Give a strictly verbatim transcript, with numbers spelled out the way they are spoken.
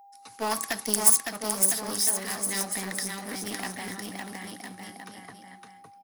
Both of these proposals have now been completely abandoned.